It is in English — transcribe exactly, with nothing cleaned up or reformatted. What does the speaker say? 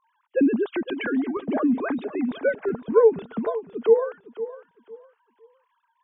Then the district attorney would warn you as the inspector's room is above the door.